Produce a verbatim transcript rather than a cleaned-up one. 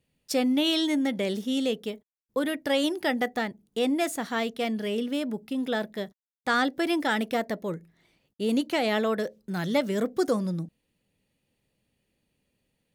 ചെന്നൈയിൽ നിന്ന് ഡൽഹിയിലേക്ക് ഒരു ട്രെയിൻ കണ്ടെത്താൻ എന്നെ സഹായിക്കാൻ റെയിൽവേ ബുക്കിംഗ് ക്ലാർക്ക് താൽപ്പര്യം കാണിക്കാത്തപ്പോൾ എനിക്ക് അയാളോട് നല്ല വെറുപ്പ് തോന്നുന്നു.